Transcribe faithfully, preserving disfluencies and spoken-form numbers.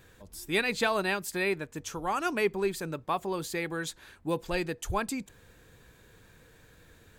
The N H L announced today that the Toronto Maple Leafs and the Buffalo Sabres will play the twenty